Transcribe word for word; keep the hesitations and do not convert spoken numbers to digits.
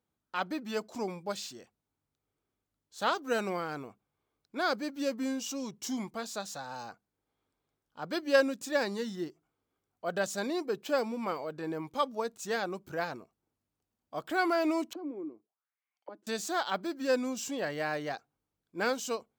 Abebie kurom bɔhye. Saa bere no ara no, na abebie bi nso tu mpasa saa. Abebie no tiri anya yie. Ɔdasani betwaa mu ma ɔde ne mpaboa tiaa no piraa no. Ɔkraman no twa mu no, ɔtee sɛ abebie no su yayaaya, nanso